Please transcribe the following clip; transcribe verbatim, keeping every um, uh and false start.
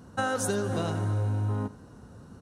Zelva